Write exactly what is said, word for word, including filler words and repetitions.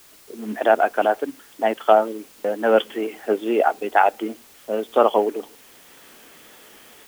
ምሕዳር ኣካላትን ናይ ተኻቢ ነበርቲ ህዝቢ ዓበይቲ ዓዲ ዝተረኸብሉ